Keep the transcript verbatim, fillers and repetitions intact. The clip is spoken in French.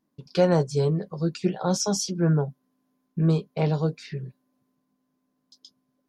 canadienne recule insensiblement, mais elle recule.